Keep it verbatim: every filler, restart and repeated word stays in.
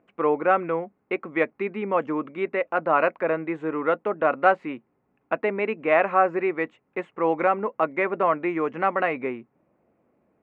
Programme ਨੂੰ ਇੱਕ ਵਿਅਕਤੀ ਦੀ ਮੌਜੂਦਗੀ 'ਤੇ ਆਧਾਰਿਤ ਕਰਨ ਦੀ ਜ਼ਰੂਰਤ ਤੋਂ ਡਰਦਾ ਸੀ ਅਤੇ ਮੇਰੀ ਗੈਰ ਹਾਜ਼ਰੀ ਵਿੱਚ ਇਸ ਪ੍ਰੋਗਰਾਮ ਨੂੰ ਅੱਗੇ ਵਧਾਉਣ ਦੀ ਯੋਜਨਾ ਬਣਾਈ ਗਈ।